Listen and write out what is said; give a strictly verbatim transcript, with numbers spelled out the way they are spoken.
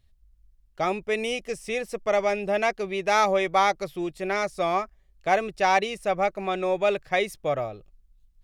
कम्पनीक शीर्ष प्रबन्धनक विदा होयबाक सूचनासँ कर्मचारीसभक मनोबल खसि पड़ल।